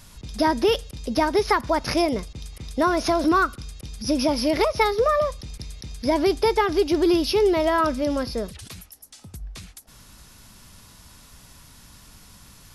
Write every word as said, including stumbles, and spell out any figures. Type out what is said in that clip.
Regardez, regardez sa poitrine. Non mais sérieusement, vous exagérez sérieusement là? Vous avez peut-être enlevé Jubilation, mais là enlevez-moi ça.